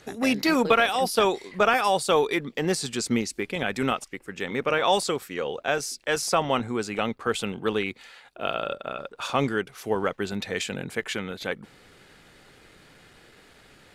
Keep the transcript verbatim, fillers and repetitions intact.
We do, but I also, but I also, it, and this is just me speaking, I do not speak for Jamie, but I also feel, as as someone who as a young person really uh, uh, hungered for representation in fiction, it's like,